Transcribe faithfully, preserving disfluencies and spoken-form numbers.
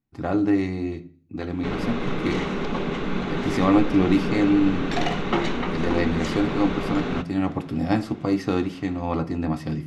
central de, de la inmigración, porque principalmente el origen de la inmigración es que son personas que no tienen oportunidad en sus países de origen o la tienen demasiado difícil.